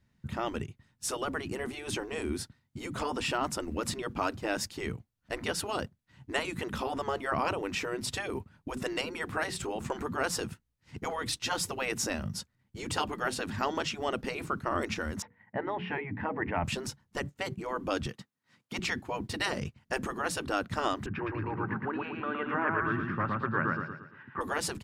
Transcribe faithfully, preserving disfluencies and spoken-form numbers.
Comedy, celebrity interviews, or news, you call the shots on what's in your podcast queue. And guess what? Now you can call them on your auto insurance too with the Name Your Price tool from Progressive. It works just the way it sounds. You tell Progressive how much you want to pay for car insurance, and they'll show you coverage options that fit your budget. Get your quote today at Progressive dot com to join the over twenty-eight million drivers who trust Progressive. Progressive